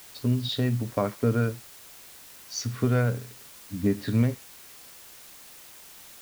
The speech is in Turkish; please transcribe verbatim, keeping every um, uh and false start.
Yaptığımız şey bu farkları sıfıra getirmek